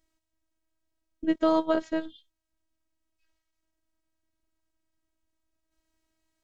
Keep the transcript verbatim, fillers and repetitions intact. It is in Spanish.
De todo puede ser.